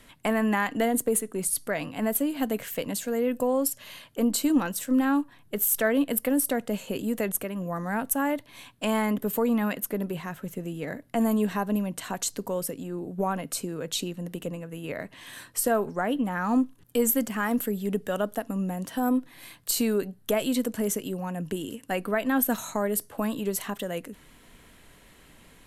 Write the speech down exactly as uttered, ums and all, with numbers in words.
And then that then it's basically spring. And that's how you had like fitness related goals. In two months from now, it's starting it's gonna start to hit you that it's getting warmer outside, and before you know it, it's gonna be halfway through the year. And then you haven't even touched the goals that you wanted to achieve in the beginning of the year. So right now is the time for you to build up that momentum to get you to the place that you want to be. Like right now is the hardest point. You just have to like